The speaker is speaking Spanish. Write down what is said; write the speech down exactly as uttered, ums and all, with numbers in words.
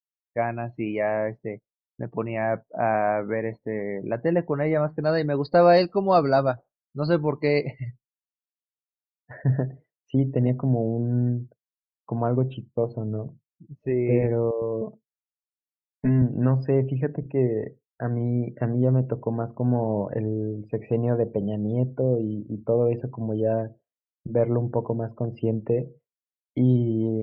ganas y ya este me ponía a, a ver este la tele con ella más que nada y me gustaba él cómo hablaba. No sé por qué. Sí, tenía como un, como algo chistoso, ¿no? Sí, Pero, mm, no sé, fíjate que a mí, a mí ya me tocó más como el sexenio de Peña Nieto y, y todo eso como ya verlo un poco más consciente. Y